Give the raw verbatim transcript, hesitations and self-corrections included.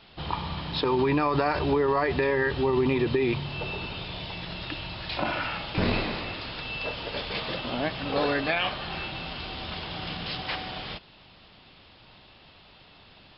So we know that we're right there where we need to be. Alright, lower it down.